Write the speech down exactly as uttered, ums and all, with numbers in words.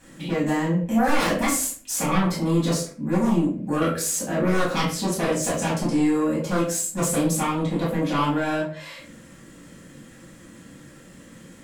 here then. Right, this song to me just really works. It really accomplishes what it sets out to do. It takes the same song to a different genre.